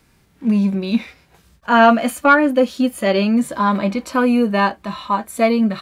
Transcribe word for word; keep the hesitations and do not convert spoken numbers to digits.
leave me. Um, as far as the heat settings, um, I did tell you that the hot setting, the